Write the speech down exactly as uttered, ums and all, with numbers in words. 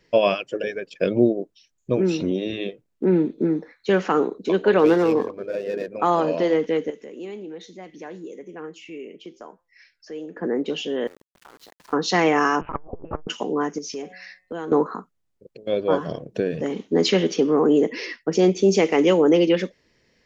啊之类的全部弄齐。嗯嗯，就是防就是各种那种什么的也得弄好。哦，对对对对对，因为你们是在比较野的地方去去走，所以你可能就是防晒呀、啊、防虫啊这些都要弄好。都要做好，对对，那确实挺不容易的。我现在听起来感觉我那个就是